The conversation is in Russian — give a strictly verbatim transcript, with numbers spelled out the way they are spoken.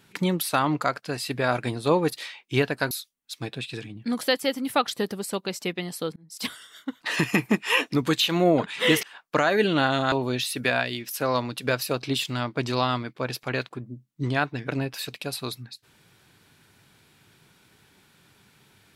к ним сам как-то себя организовывать, и это как с с моей точки зрения. Ну, кстати, это не факт, что это высокая степень осознанности. Ну почему? Если правильно организовываешь себя, и в целом у тебя все отлично по делам и по распорядку дня, наверное, это все-таки осознанность.